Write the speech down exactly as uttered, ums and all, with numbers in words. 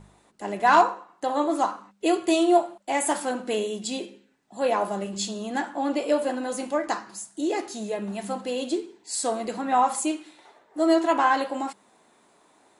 Tá legal? Então vamos lá. Eu tenho essa fanpage Royal Valentina, onde eu vendo meus importados. E aqui a minha fanpage Sonho de Home Office, do meu trabalho como